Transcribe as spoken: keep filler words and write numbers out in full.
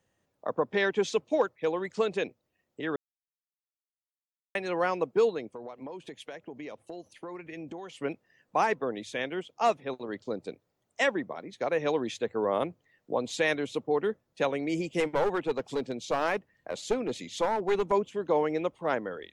are prepared to support Hillary Clinton. Here is around the building for what most expect will be a full-throated endorsement by Bernie Sanders of Hillary Clinton. Everybody's got a Hillary sticker on. One Sanders supporter telling me he came over to the Clinton side as soon as he saw where the votes were going in the primaries.